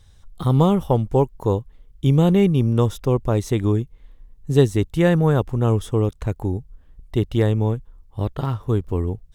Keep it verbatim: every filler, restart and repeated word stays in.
আমাৰ সম্পৰ্ক ইমানেই নিম্ন স্তৰ পাইছেগৈ যে যেতিয়াই মই আপোনাৰ ওচৰত থাকোঁ তেতিয়াই মই হতাশ হৈ পৰোঁ।